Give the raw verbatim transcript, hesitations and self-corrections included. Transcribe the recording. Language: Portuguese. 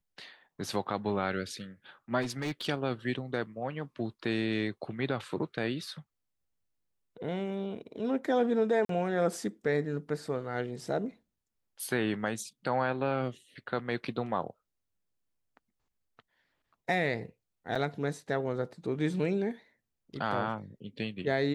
esse vocabulário assim. Mas meio que ela vira um demônio por ter comido a fruta, é isso? Hum, não é que ela vira um demônio, ela se perde no personagem, sabe? Sei, mas então ela fica meio que do mal. É, aí ela começa a ter algumas atitudes ruins, né? E tal. Ah, E entendi. aí